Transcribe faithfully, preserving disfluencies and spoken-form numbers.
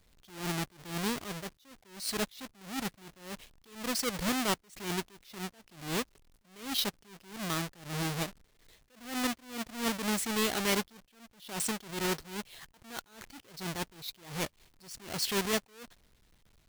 की अनुमति देने और बच्चों को सुरक्षित नहीं रखने पर केंद्रों से धन वापस लेने की क्षमता के लिए नई शक्तियों की मांग कर रही है। प्रधानमंत्री एंथनी अल्बनीज़ी ने अमेरिकी ट्रंप प्रशासन के विरोध में अपना आर्थिक एजेंडा पेश किया है, जिसमें ऑस्ट्रेलिया को